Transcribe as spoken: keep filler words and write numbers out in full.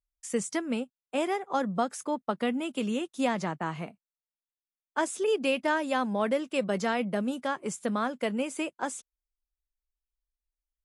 System में error और bugs को पकड़ने के लिए किया जाता है। असली डेटा या मॉडल के बजाय डमी का इस्तेमाल करने से असली